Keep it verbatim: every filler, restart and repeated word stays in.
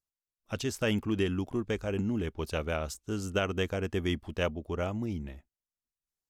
Acesta include lucruri pe care nu le poți avea astăzi, dar de care te vei putea bucura mâine.